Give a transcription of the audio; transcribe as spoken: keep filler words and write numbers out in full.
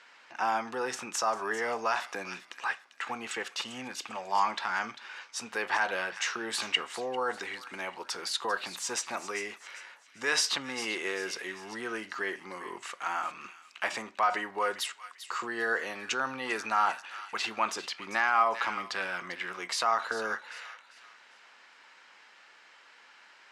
Um, really since Saborio left in like twenty fifteen, it's been a long time since they've had a true center forward who's been able to score consistently. This to me is a really great move. Um, I think Bobby Wood's career in Germany is not what he wants it to be now, coming to Major League Soccer.